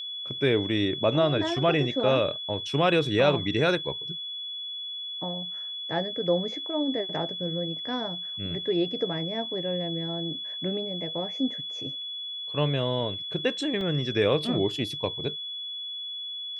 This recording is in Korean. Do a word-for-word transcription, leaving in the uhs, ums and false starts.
그때 우리 만나는 어, 날이 나는 그것도 좋아. 주말이니까 어, 주말이어서 예약은 어, 미리 해야 될 것 같거든. 어, 나는 또 너무 시끄러운데 나도 별로니까 음. 우리 또 얘기도 많이 하고 이러려면 룸 있는 데가 훨씬 좋지. 그러면 그때쯤이면 이제 내 여자친구 응. 올 수 있을 것 같거든.